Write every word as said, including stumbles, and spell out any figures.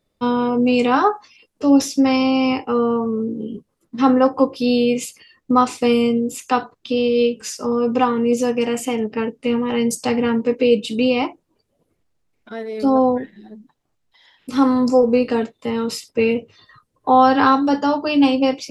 अ, मेरा तो उसमें अम, हम लोग कुकीज, मफिन्स, कपकेक्स और ब्राउनीज वगैरह सेल करते हैं। हमारा इंस्टाग्राम पे पेज भी है, अरे तो वाह यार। हम वो भी करते हैं उस पे। और आप बताओ, कोई नई वेब